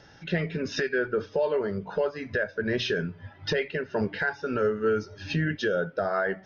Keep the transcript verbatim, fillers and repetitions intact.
We can consider the following quasi-definition taken from Casanova's Fuga dei